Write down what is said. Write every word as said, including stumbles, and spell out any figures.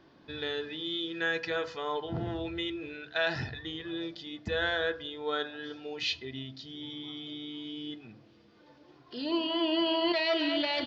الذين كفروا من أهل الكتاب والمشركين إن الذين